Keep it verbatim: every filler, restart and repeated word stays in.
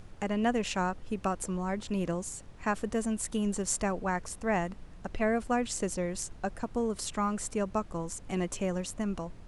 At another shop, he bought some large needles, half a dozen skeins of stout wax thread, a pair of large scissors, a couple of strong steel buckles, and a tailor's thimble.